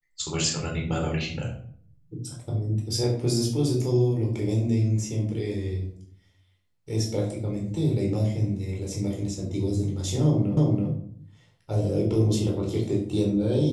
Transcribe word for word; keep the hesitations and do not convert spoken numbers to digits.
su versión animada original. Exactamente. O sea, pues después de todo lo que venden siempre es prácticamente la imagen de las imágenes antiguas de animación, ¿no? ¿No? A día de hoy podemos ir a cualquier te- tienda y